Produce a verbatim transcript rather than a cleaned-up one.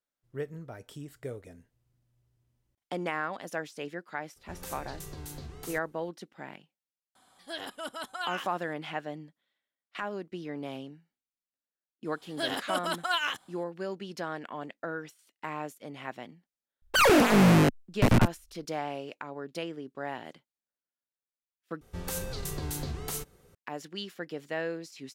Written by Keith Gogan. And now, as our Savior Christ has taught us, we are bold to pray. Our Father in heaven, hallowed be your name. Your kingdom come, your will be done on earth as in heaven. Give us today our daily bread. For- as we forgive those who